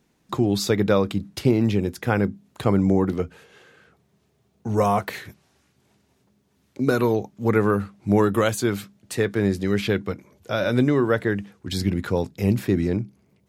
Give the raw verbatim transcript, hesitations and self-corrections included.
cool psychedelic-y tinge, and it's kind of coming more to the rock, metal, whatever, more aggressive tip in his newer shit. But uh, and the newer record, which is going to be called Amphibian,